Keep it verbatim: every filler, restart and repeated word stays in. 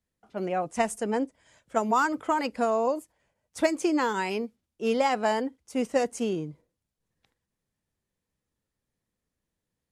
from the Old Testament, from First Chronicles twenty-nine, eleven to thirteen.